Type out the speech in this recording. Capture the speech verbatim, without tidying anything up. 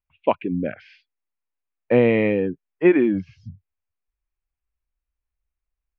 fucking mess. And it is